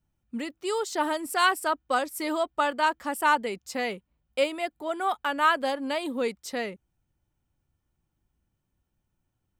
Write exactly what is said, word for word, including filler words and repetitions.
मृत्यु शहंशाह सबपर सेहो पर्दा खसा दैत छै, एहिमे कोनो अनादर नहि होइत छै।